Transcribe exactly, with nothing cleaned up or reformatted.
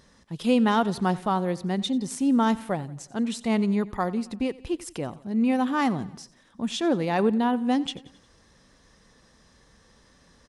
I came out, as my father has mentioned, to see my friends, understanding your parties to be at Peekskill and near the Highlands, or surely I would not have ventured.